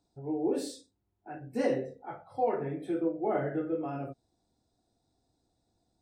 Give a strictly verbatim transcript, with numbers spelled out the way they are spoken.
rose and did according to the word of the man of God.